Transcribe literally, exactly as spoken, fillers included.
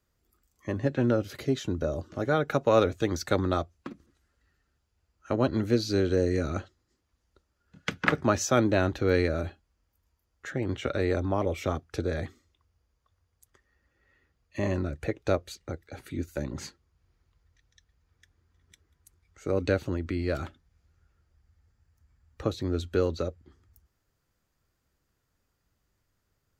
and hit the notification bell. I got a couple other things coming up. I went and visited a, uh, took my son down to a uh, train, a, a model shop today. And I picked up a, a few things. So I'll definitely be uh, posting those builds up.